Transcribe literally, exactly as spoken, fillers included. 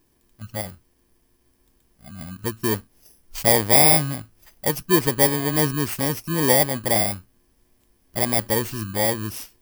Então, porque salvar... É tipo, eu só tava algumas missões que me levam pra, pra matar esses bosses.